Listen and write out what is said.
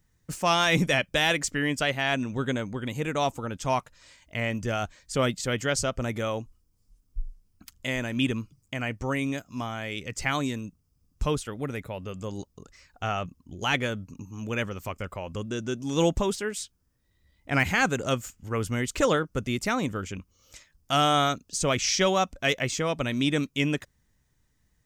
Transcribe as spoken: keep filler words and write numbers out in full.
that bad experience I had, and we're gonna we're gonna hit it off. We're gonna talk, and uh, so I so I dress up and I go, and I meet him, and I bring my Italian poster. What are they called? The the uh, Laga, whatever the fuck they're called. The, the the little posters, and I have it of Rosemary's Killer, but the Italian version. Uh, so I show up. I, I show up and I meet him in the